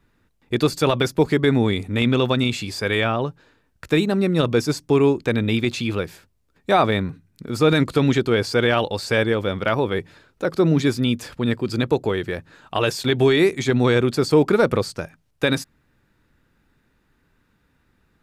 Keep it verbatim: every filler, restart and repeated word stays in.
Je to zcela bez pochyby můj nejmilovanější seriál, který na mě měl bezesporu ten největší vliv. Já vím, vzhledem k tomu, že to je seriál o sériovém vrahovi, tak to může znít poněkud znepokojivě, ale slibuji, že moje ruce jsou krveprosté. Ten